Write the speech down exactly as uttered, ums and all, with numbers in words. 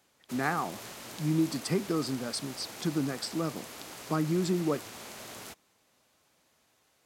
Now, you need to take those investments to the next level by using what